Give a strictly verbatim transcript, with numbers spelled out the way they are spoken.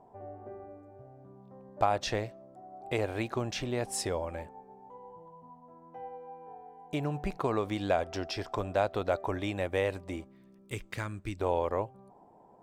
Pace e riconciliazione. In un piccolo villaggio circondato da colline verdi e campi d'oro,